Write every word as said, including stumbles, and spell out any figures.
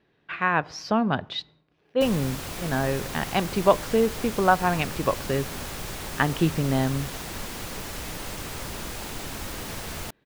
have so much things, you know, uh, empty boxes. People love having empty boxes and keeping them.